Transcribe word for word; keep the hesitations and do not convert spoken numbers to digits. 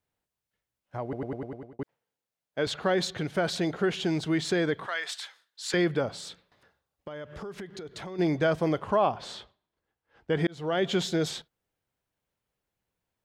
How we, we, we, we, we. As Christ-confessing Christians, we say that Christ saved us by a perfect atoning death on the cross, that his righteousness